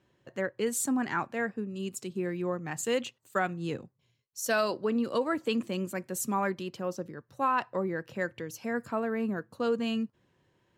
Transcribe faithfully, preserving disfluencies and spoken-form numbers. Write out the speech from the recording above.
There is someone out there who needs to hear your message from you. So when you overthink things like the smaller details of your plot or your character's hair coloring or clothing,